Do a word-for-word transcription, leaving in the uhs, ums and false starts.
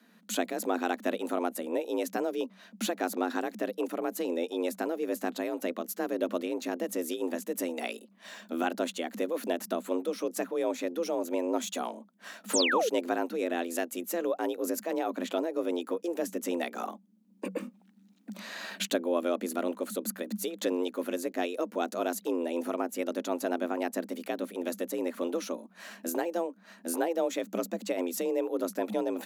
Przekaz ma charakter informacyjny i nie stanowi Przekaz ma charakter informacyjny i nie stanowi wystarczającej podstawy do podjęcia decyzji inwestycyjnej. Wartości aktywów netto funduszu cechują się dużą zmiennością. Fundusz nie gwarantuje realizacji celu ani uzyskania określonego wyniku inwestycyjnego. Szczegółowy opis warunków subskrypcji, czynników ryzyka i opłat oraz inne informacje dotyczące nabywania certyfikatów inwestycyjnych funduszu znajdą, znajdą się w prospekcie emisyjnym udostępnionym w